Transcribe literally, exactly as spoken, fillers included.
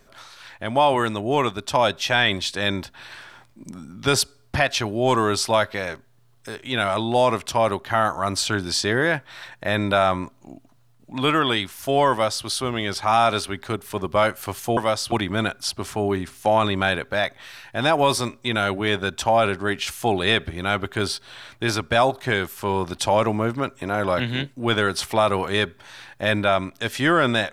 And while we're in the water, the tide changed, and this patch of water is like a, you know, a lot of tidal current runs through this area, and um, literally four of us were swimming as hard as we could for the boat for four of us forty minutes before we finally made it back. And that wasn't, you know, where the tide had reached full ebb, you know, because there's a bell curve for the tidal movement, you know, like mm-hmm. whether it's flood or ebb. And um, if you're in that